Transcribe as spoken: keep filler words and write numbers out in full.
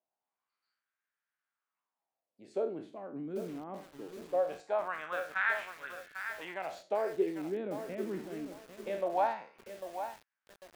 You suddenly start removing obstacles. You start discovering and live passionately that you're going to start getting rid of everything in the way. In the way.